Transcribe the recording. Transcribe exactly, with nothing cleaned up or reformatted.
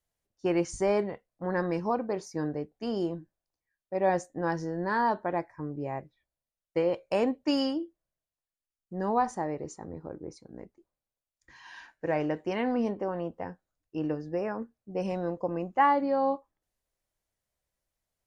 quieres ser una mejor versión de ti, pero no haces nada para cambiar de, en ti, no vas a ver esa mejor versión de ti. Pero ahí lo tienen, mi gente bonita, y los veo. Déjenme un comentario.